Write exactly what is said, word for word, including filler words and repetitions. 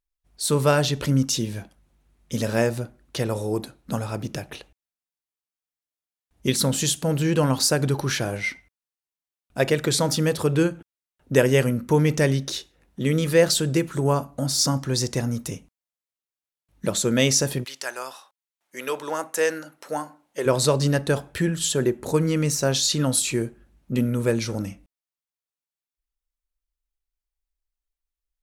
Sauvage et primitive, ils rêvent qu'elle rôde dans leur habitacle. Ils sont suspendus dans leur sac de couchage. À quelques centimètres d'eux, derrière une peau métallique, l'univers se déploie en simples éternités. Leur sommeil s'affaiblit alors, une aube lointaine pointe et leurs ordinateurs pulsent les premiers messages silencieux d'une nouvelle journée.